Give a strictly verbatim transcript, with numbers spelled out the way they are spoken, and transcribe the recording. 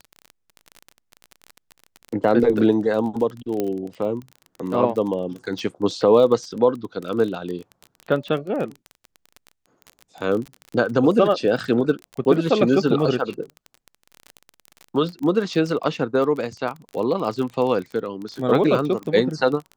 انت عندك انت بلينجهام برضو، فاهم؟ اه النهارده ما ما كانش في مستواه، بس برضو كان عامل اللي عليه، كان شغال. فاهم؟ لا ده بس انا مودريتش يا اخي، مودر... كنت لسه اقول مودريتش لك شفت نزل 10 مودريتش. دقايق. مز- مودريتش نزل 10 دقايق ربع ساعه، والله العظيم فوق الفرقه ومسك. ما انا بقول راجل لك عنده شفت 40 مودريتش. سنه